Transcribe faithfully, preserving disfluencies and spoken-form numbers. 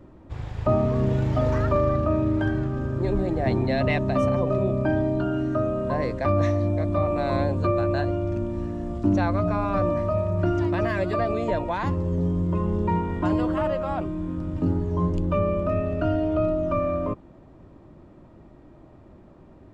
Những hình ảnh đẹp tại xã Hồng Thu. Đây các các con dân bản đây. Chào các con. Bán hàng ở chỗ này nguy hiểm quá. Bán chỗ khác đi con.